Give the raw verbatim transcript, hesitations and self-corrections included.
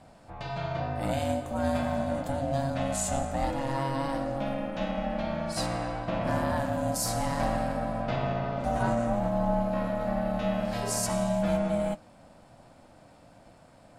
Enquanto não superar a ânsia do amor sem limite.